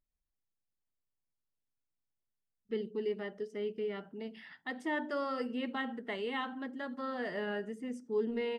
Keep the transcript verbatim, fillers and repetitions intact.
बिल्कुल, ये बात तो सही कही आपने। अच्छा, तो ये बात बताइए आप, मतलब अ, जैसे स्कूल में